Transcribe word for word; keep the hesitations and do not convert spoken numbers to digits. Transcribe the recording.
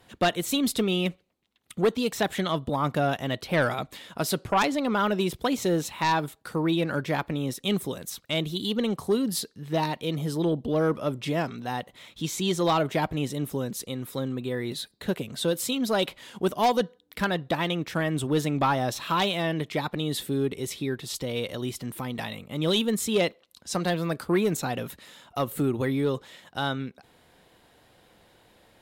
But it seems to me, with the exception of Blanca and Atera, a surprising amount of these places have Korean or Japanese influence. And he even includes that in his little blurb of Gem, that he sees a lot of Japanese influence in Flynn McGarry's cooking. So it seems like with all the kind of dining trends whizzing by us, high-end Japanese food is here to stay, at least in fine dining. And you'll even see it sometimes on the Korean side of, of food, where you'll... Um,